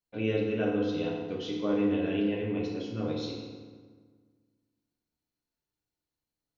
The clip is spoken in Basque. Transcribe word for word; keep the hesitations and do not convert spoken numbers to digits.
Larria ez dela dosia toxikoaren eraginaren maiztasuna baizik.